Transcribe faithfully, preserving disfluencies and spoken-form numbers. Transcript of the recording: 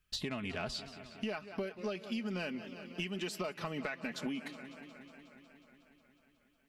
You don't need us. Yeah, but like even then, even just the coming back next week.